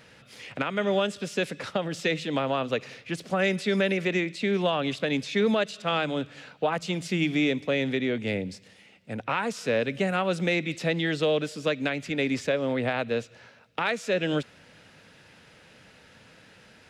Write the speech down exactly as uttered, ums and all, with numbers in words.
And I remember one specific conversation, my mom was like, you're just playing too many video, too long. You're spending too much time on watching T V and playing video games. And I said, again, I was maybe ten years old. This was like nineteen eighty-seven when we had this. I said, in